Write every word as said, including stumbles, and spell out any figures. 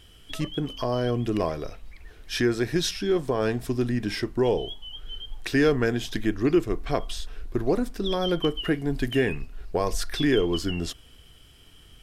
Keep an eye on Delilah. She has a history of vying for the leadership role. Cleo managed to get rid of her pups, but what if Delilah got pregnant again whilst Cleo was in this